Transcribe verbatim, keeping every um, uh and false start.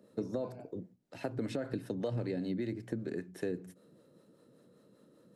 بالضبط. حتى مشاكل في الظهر يعني يبي لك تب... ت...